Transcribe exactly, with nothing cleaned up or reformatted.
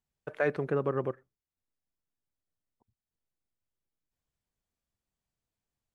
بتاعتهم كده بره بره.